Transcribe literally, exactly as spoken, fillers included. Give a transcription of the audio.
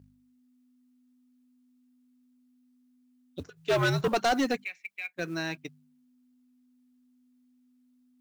मतलब क्या मैंने तो बता दिया था कैसे क्या करना है कि